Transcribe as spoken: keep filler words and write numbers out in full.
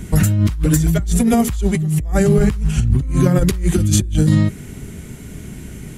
But is it fast enough so we can fly away? We gotta make a decision.